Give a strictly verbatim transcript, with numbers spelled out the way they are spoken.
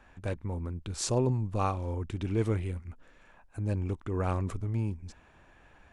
at that moment a solemn vow to deliver him, and then looked around for the means.